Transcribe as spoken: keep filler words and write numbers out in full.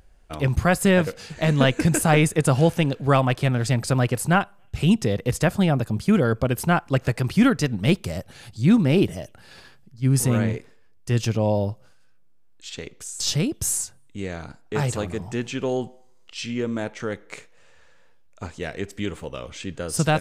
oh. impressive and like concise. It's a whole thing realm I can't understand because I'm like, it's not painted. It's definitely on the computer, but it's not like the computer didn't make it. You made it using right. digital shapes. Shapes? Yeah. It's like know. a digital geometric. Uh, yeah, it's beautiful though. She does. So that's